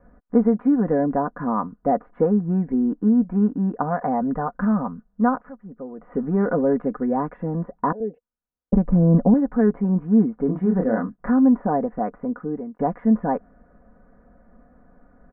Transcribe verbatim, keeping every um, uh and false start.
Visit Juvederm dot com. That's J U V E D E R M dot com. Not for people with severe allergic reactions, allergies, lidocaine, or the proteins used in Juvederm. Common side effects include injection site